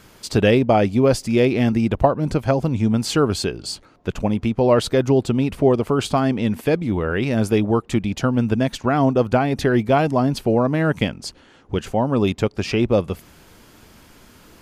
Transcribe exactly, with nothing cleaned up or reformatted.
today by U S D A and the Department of Health and Human Services. The twenty people are scheduled to meet for the first time in February as they work to determine the next round of dietary guidelines for Americans, which formerly took the shape of the